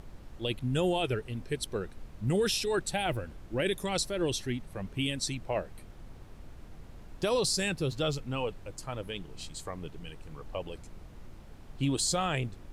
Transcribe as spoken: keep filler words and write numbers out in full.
like no other in Pittsburgh. North Shore Tavern, right across Federal Street from P N C Park. De Los Santos doesn't know a, a ton of English. He's from the Dominican Republic. He was signed